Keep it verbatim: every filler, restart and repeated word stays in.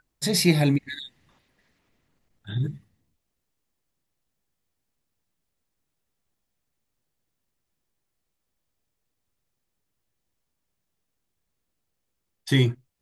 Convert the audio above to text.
No sé si es Almirante. Ajá. Sí.